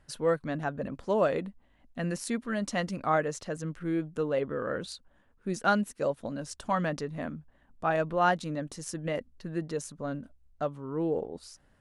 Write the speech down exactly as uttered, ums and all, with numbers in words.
workmen have been employed, and the superintending artist has improved the laborers, whose unskillfulness tormented him, by obliging them to submit to the discipline of rules.